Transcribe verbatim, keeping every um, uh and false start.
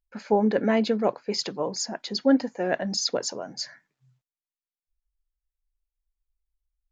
Performed at major rock festivals such as Winterthur in Switzerland.